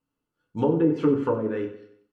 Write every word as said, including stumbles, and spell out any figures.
Monday through Friday,